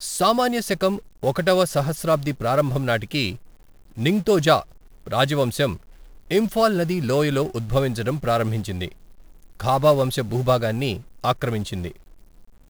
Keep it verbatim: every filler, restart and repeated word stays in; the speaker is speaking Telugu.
సామాన్య శకం ఒకటవ సహస్రాబ్ది ప్రారంభం నాటికి నింగ్తోజా రాజవంశం ఇంఫాల్ నదీ లోయలో ఉద్భవించడం ప్రారంభించింది, ఖాబా వంశ భూభాగాన్ని ఆక్రమించింది.